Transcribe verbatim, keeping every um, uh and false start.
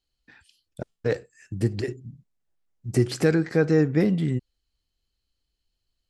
で、で、で、デジタル化で便利に